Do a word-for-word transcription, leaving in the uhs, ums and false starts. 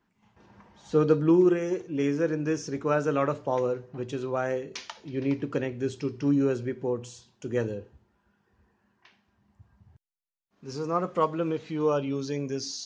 So the Blu-ray laser in this requires a lot of power, which is why you need to connect this to two U S B ports together. This is not a problem if you are using this